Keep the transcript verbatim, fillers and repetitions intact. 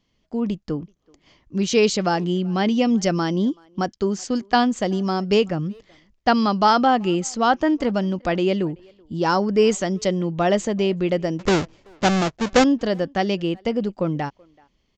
ಕೂಡಿತ್ತು. ವಿಶೇಷವಾಗಿ ಮರಿಯಮ್ ಜಮಾನಿ ಮತ್ತು ಸುಲ್ತಾನ್ ಸಲೀಮಾ ಬೇಗಂ ತಮ್ಮ ಬಾಬಾಗೆ ಸ್ವಾತಂತ್ರ್ಯವನ್ನು ಪಡೆಯಲು ಯಾವುದೇ ಸಂಚನ್ನು ಬಳಸದೆ ಬಿಡದಂತೆ ತಮ್ಮ ಕುತಂತ್ರದ ತಲೆಗೆ ತೆಗೆದುಕೊಂಡ.